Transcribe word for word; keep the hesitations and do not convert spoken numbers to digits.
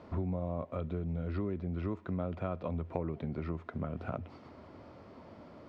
hummer den Joe den de Joof gemeldt hat an de Paulo den de Joof gemeldt hat.